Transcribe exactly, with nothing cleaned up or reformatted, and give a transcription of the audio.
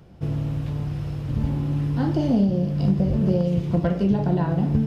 Antes de, de compartir la palabra,